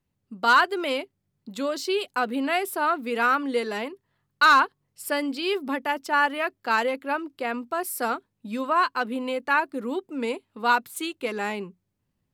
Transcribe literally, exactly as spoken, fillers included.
बादमे, जोशी अभिनयसँ विराम लेलनि आ सञ्जीव भट्टाचार्यक कार्यक्रम कैम्पससँ युवा अभिनेताक रूपमे वापसी कयलनि।